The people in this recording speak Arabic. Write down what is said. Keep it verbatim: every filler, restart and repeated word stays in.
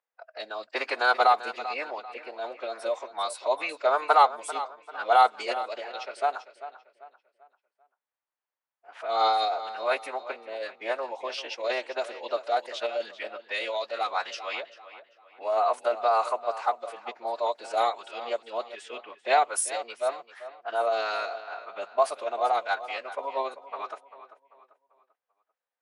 انا قلت لك ان انا بلعب فيديو جيم، وقلت لك ان انا ممكن انزل اخرج مع اصحابي، وكمان بلعب موسيقى. انا بلعب بيانو بقالي حداشر سنه، فمن هوايتي ممكن بيانو. بخش شويه كده في الاوضه بتاعتي، اشغل البيانو بتاعي واقعد العب عليه شويه، وافضل بقى اخبط حبه في البيت. ماما تقعد تزعق وتقول لي يا ابني وطي صوت وبتاع، بس يعني فاهم انا ب- بتبسط وانا بلعب على البيانو، فما